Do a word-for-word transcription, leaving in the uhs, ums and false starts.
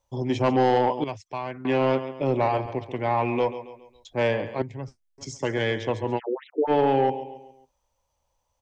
diciamo, la Spagna, eh, la- il Portogallo, cioè anche la stessa Grecia, sono molto